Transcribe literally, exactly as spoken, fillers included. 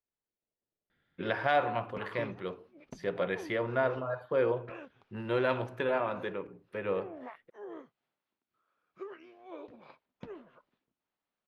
Las armas, por ejemplo, si aparecía un arma de fuego, no la mostraban, pero, pero